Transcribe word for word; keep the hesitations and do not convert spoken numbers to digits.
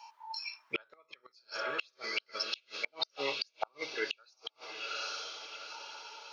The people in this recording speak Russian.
Для этого требуется сотрудничество между различными ведомствами и странами при участии.